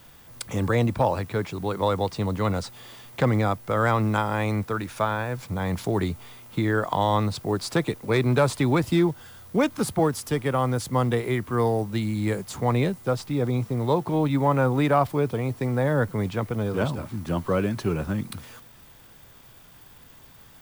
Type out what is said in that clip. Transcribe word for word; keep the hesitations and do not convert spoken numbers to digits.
And Brandy Paul, head coach of the Beloit volleyball team, will join us coming up around nine thirty-five, nine forty here on the Sports Ticket. Wade and Dusty with you with the Sports Ticket on this Monday, April the twentieth. Dusty, have anything local you want to lead off with or anything there, or can we jump into the other yeah, stuff? Jump right into it, I think.